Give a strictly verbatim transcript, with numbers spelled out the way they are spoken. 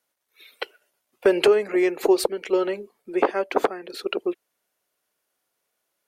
When doing reinforcement learning, we have to find a suitable